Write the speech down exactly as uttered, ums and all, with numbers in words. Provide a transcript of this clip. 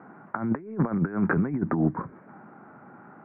Андрей Ванденко на ютуб.